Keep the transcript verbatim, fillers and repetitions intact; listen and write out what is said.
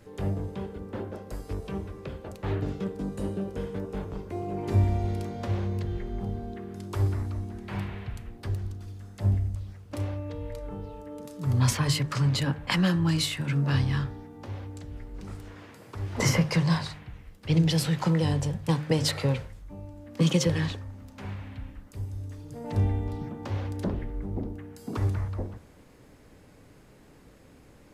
Masaj yapılınca hemen mayışıyorum ben ya. Teşekkürler. Benim biraz uykum geldi. Yatmaya çıkıyorum. İyi geceler.